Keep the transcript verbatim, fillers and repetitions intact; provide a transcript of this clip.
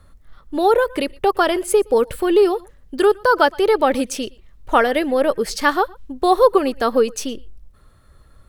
ମୋର cryptocurrency portfolio ଦ୍ରୁତ ଗତିରେ ବଢ଼ିଛି, ଫଳରେ ମୋର ଉତ୍ସାହ ବହୁଗୁଣିତ ହୋଇଛି।